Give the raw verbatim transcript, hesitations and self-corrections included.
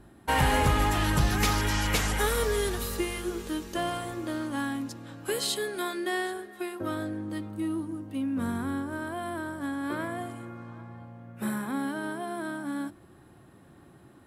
I'm in a field of dandelions, wishing on everyone that you'd be mine, mine.